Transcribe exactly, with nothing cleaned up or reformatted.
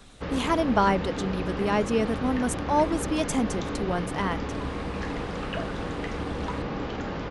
He had imbibed at Geneva the idea that one must always be attentive to one's aunt.